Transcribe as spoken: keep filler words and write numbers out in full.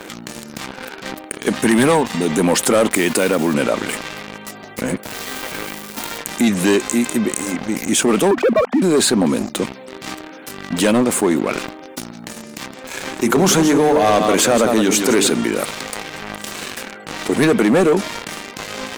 Eh, primero, demostrar que ETA era vulnerable. ¿eh? Y, de, y, y, y sobre todo, desde ese momento, ya nada fue igual. ¿Y cómo se llegó a apresar a aquellos tres en Bidart? Pues mire, primero,